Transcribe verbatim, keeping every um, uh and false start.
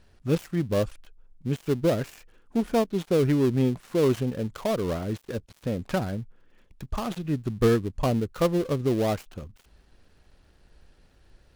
Thus rebuffed, Mister Brush, who felt as though he were being frozen and cauterized at the same time, deposited the berg upon the cover of the washtubs.